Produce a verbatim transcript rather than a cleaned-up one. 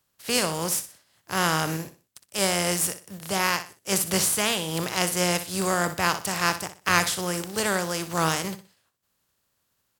feels um, is that is the same as if you are about to have to actually literally run